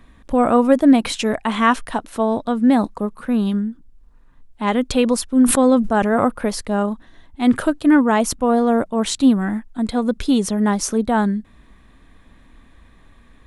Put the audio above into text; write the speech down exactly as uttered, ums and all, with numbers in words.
Pour over the mixture a half cupful of milk or cream. Add a tablespoonful of butter or Crisco and cook in a rice boiler or steamer until the peas are nicely done.